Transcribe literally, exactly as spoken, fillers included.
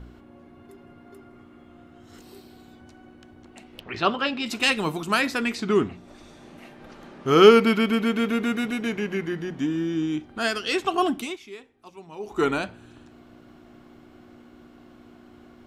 Ik zal nog een keertje kijken, maar volgens mij is daar niks te doen. Nou ja, er is nog wel een kistje. Als we omhoog kunnen.